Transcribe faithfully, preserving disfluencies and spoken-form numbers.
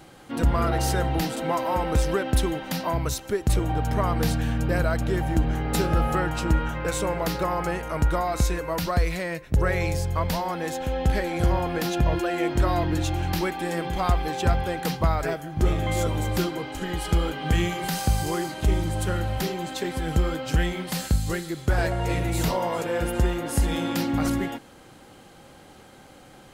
Demonic symbols, my armor's ripped to, armor spit to, the promise that I give you to the virtue that's on my garment. I'm God sent, my right hand raised, I'm honest, pay homage, or laying garbage with the impoverished. Y'all think about it. Have you really understood what priesthood means? Royal kings turn fiends, chasing hood dreams. Bring it back, any hard as things seem. I speak